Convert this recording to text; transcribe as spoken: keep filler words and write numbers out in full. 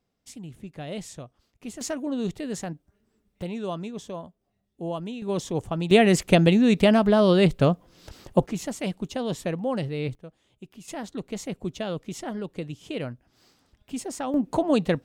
¿Qué significa eso? Quizás algunos de ustedes han tenido amigos o, o amigos o familiares que han venido y te han hablado de esto, o quizás has escuchado sermones de esto, y quizás lo que has escuchado, quizás lo que dijeron, quizás aún cómo interpretar